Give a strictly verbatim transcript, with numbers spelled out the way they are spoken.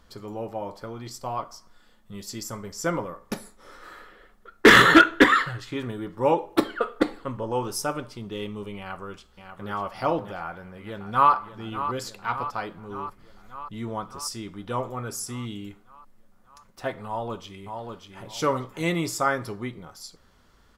to the low volatility stocks, and you see something similar. Excuse me, we broke below the seventeen day moving average, and now have held that. And again, not the risk appetite move you want to see. We don't want to see technology showing any signs of weakness.